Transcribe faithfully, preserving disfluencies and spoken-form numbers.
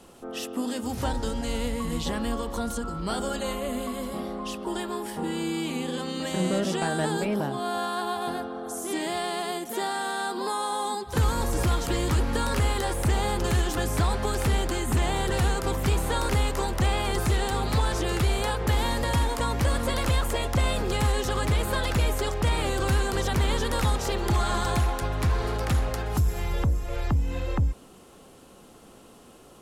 Je pourrais vous pardonner, mais jamais reprendre ce qu'on m'a volé. Je pourrais m'enfuir, mais je crois c'est à mon tour. Ce soir je vais retourner la scène. Je me sens pousser des ailes pour frissonner, compter sur moi. Je vis à peine quand toutes ces lumières s'éteignent. Je redescends les quais sur terre, mais jamais je ne rentre chez moi.